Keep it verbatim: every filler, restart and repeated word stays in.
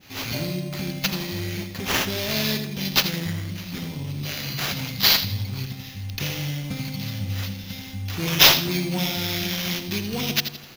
Press rewind and watch.